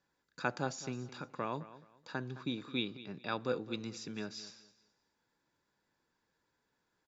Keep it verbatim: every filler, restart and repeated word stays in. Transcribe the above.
Kartar Singh Thakral, Tan Hwee Hwee, and Albert Winsemius.